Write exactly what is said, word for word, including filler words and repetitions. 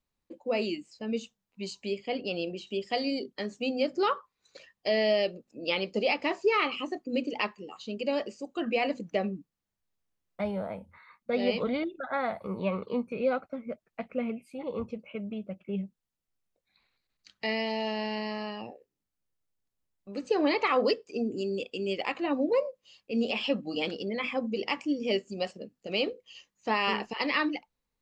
كويس، فمش مش بيخلّي يعني مش بيخلّي الأنسولين يطلع آآ يعني بطريقة كافية على حسب كمية الأكل، عشان كده السُكّر بيعلى في الدم. ايوه ايوه. طيب فاهم؟ قولي لي بقى، يعني انت ايه اكتر اكله هيلسي انت بتحبي تاكليها؟ آآ بُصّي، هو أنا اتعوّدت إن إن إن الأكل عمومًا إني أحبّه، يعني إن أنا أحب الأكل الhealthy مثلًا تمام، ف مم. فأنا أعمل